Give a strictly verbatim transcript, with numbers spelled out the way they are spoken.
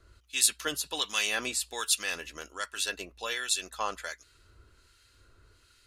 He is a principal at Miami Sports Management, representing players in contract.